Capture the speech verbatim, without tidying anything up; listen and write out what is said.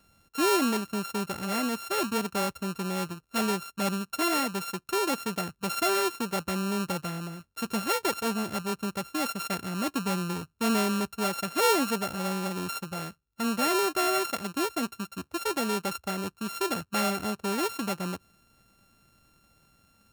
Juyin mulkin soja a ranar sha biyar ga watan Janairu alif ɗari tara da sittin da shida da sauran shugabannin da dama, ciki har da tsohon abokin tafiyarsa Sir Ahmadu Bello. Yanayin mutuwarsa har yanzu ba a warware shi ba. An gano gawarsa a gefen titi kusa da Legas kwanaki shida bayan an kore shi daga